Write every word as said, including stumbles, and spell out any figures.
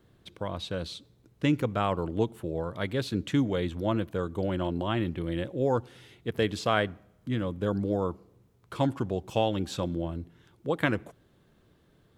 process think about or look for, I guess in two ways. One, if they're going online and doing it, or if they decide, you know, they're more comfortable calling someone, what kind of